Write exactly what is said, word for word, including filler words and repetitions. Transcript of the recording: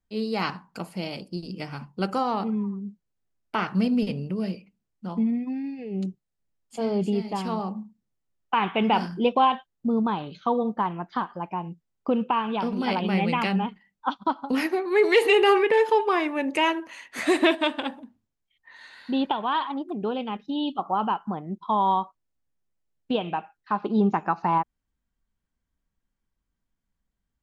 อีอยากกาแฟอีกอะค่ะแล้วก็อืมปากไม่เหม็นด้วยเนาะอืมเออใช่ดีใช่จังชอบป่านเป็นแบบเรียกค่ะว่ามือใหม่เข้าวงการมัทฉะละกันคุณปางอยากเออใหม่มีอะไรใหม่เหมือนกัน แนะนำไหม ไม่ไม่ไม่ไม่แนะนำไม่ได้เข้าใหม่เหมือนกัน ดีแต่ว่าอันนี้เห็นด้วยเลยนะที่บอกว่าแบบเหมือนพอเปลี่ยนแบบคาเฟอีนจากกาแฟ